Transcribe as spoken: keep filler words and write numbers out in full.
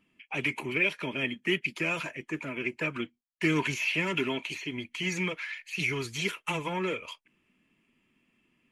a découvert qu'en réalité, Picard était un véritable théoricien de l'antisémitisme, si j'ose dire, avant l'heure.